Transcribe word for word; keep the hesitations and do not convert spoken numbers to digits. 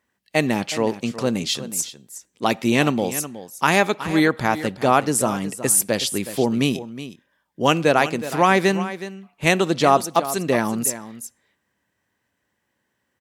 and natural, and natural inclinations. inclinations. Like the animals, like the animals I have a career have a path career that God designed, designed especially, especially for me. For me. One that One I can, that thrive, I can thrive in, in, handle the job's, handle the job's ups and downs, ups and downs